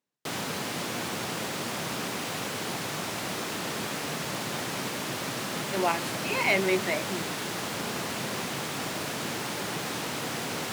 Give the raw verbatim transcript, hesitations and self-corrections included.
Eu acho que é no inverno.